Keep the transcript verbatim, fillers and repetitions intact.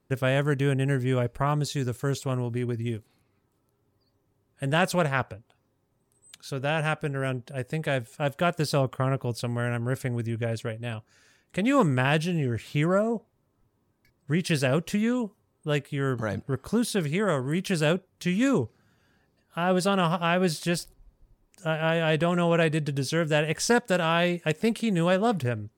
If I ever do an interview, I promise you the first one will be with you. And that's what happened. So that happened around, I think I've I've got this all chronicled somewhere, and I'm riffing with you guys right now. Can you imagine your hero reaches out to you? Like your right. reclusive hero reaches out to you. I was on a, I was just, I, I don't know what I did to deserve that, except that I, I think he knew I loved him.